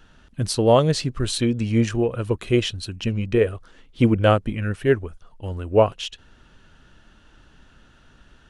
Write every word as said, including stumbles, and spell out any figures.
and so long as he pursued the usual avocations of Jimmie Dale, he would not be interfered with, only watched.